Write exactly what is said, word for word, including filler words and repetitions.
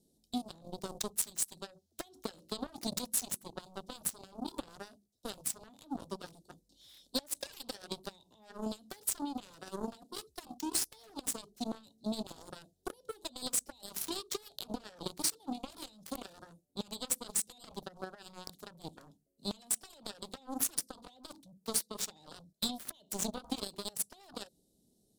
in ambito jazzistico, tant'è che molti jazzisti quando pensano a minore pensano in modo barico. La scala barica ha una terza minore, una quarta giusta e una settima minore, proprio come la scala frigia e grave, che sono minori anche loro. Ma di questa scala ti parlerò in un'altra vita. Ma la scala barica è un sesto grado tutto speciale. Infatti si può dire che la scala barica